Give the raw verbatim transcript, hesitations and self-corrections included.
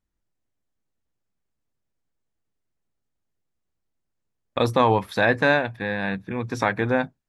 يا اسطى هو في ساعتها في ألفين وتسعة كده